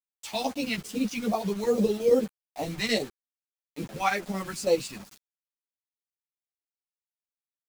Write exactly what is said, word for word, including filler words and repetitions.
talking and teaching about the word of the Lord, and then in quiet conversations,